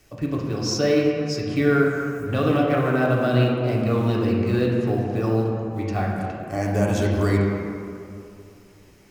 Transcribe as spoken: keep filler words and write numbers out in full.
People to feel safe, secure, know they're not going to run out of money, and go live a good, fulfilled retirement. And that is a great